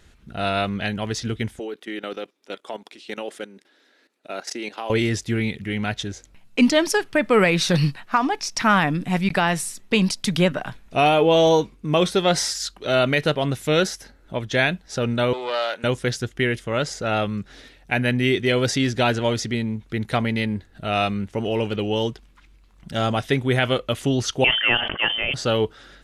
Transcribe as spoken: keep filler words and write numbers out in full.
um, and obviously looking forward to you know the the comp kicking off and uh, seeing how he is during during matches. In terms of preparation, how much time have you guys spent together? Uh, well, most of us uh, met up on the first of Jan, so no uh, no festive period for us. Um, and then the, the overseas guys have obviously been been coming in um, from all over the world. Um, I think we have a, a full squad, so